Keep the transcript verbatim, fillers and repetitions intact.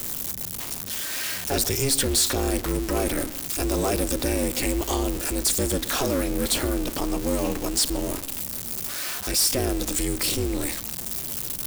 As the eastern sky grew brighter, and the light of the day came on, and its vivid coloring returned upon the world once more, I scanned the view keenly.